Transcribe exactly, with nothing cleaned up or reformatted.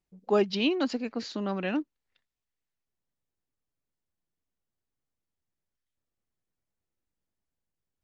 Guayi, no sé qué cosa es su nombre, ¿no?